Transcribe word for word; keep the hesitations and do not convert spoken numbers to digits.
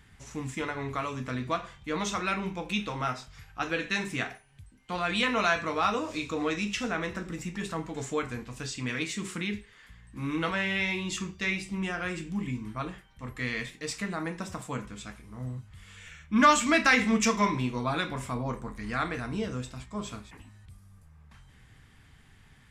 funciona con Call of Duty tal y cual, y vamos a hablar un poquito más. Advertencia, todavía no la he probado y como he dicho, la mente al principio está un poco fuerte, entonces si me veis sufrir, no me insultéis ni me hagáis bullying, ¿vale? Porque es, es que la mente está fuerte, o sea que no... No os metáis mucho conmigo, ¿vale? Por favor, porque ya me da miedo estas cosas.